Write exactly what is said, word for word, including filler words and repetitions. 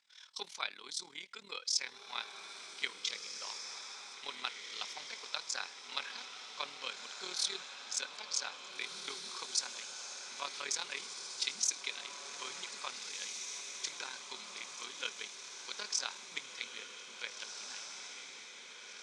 không phải lối du hí cưỡi ngựa xem hoa kiểu trải nghiệm đó. Một mặt là phong cách của tác giả, mặt khác còn bởi một cơ duyên dẫn tác giả đến đúng không gian ấy, vào thời gian ấy, chính sự kiện ấy với những con người ấy. Chúng ta cùng đến với lời bình của tác giả Đinh Thanh Huyền về tập ký này.